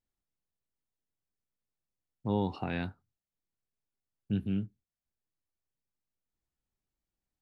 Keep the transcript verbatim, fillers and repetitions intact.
哦，好呀。嗯哼。